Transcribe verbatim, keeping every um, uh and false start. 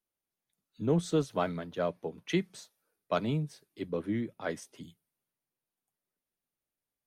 Nussas vain mangià pomchips, panins e bavü ice tea.